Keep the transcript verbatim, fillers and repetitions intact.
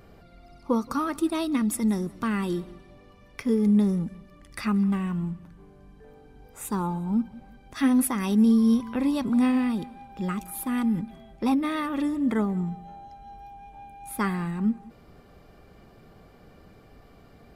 หัวข้อที่ได้นำเสนอไปคือ หนึ่ง. คำนำ สอง. ทางสายนี้เรียบง่ายลัดสั้นและน่ารื่นรมย์ สาม.